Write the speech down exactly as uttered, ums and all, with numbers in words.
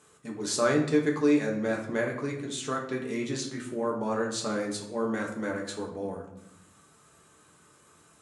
It was scientifically and mathematically constructed ages before modern science or mathematics were born.